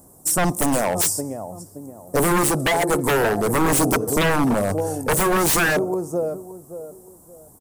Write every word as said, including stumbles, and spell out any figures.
something else. Something else. If it was a bag of gold, if it was a diploma, if it was a